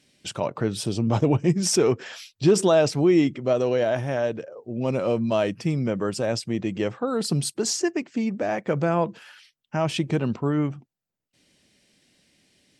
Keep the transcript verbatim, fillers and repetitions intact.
just call it criticism, by the way. So just last week, by the way, I had one of my team members ask me to give her some specific feedback about how she could improve.